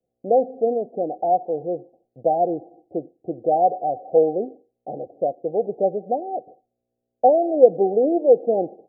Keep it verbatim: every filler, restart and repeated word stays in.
No sinner can offer his body to, to God as holy and acceptable because it's not. Only a believer can